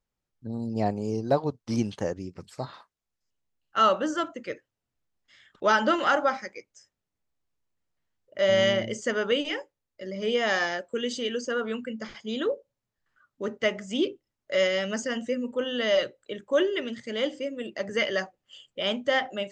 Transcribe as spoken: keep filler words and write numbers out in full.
مم، يعني لغوا الدين تقريبا، صح؟ اه بالظبط كده. وعندهم اربع حاجات. آه مم. السببية، اللي هي كل شيء له سبب يمكن تحليله. والتجزيء، آه مثلا فهم كل الكل من خلال فهم الأجزاء له. يعني انت ما